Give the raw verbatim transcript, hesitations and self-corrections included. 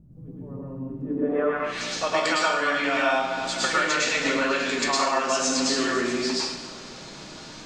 I'll be covering uh, purchasing related guitar lessons series.